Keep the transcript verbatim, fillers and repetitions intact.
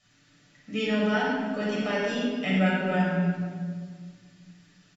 Vinoba Gottipati and Raghuram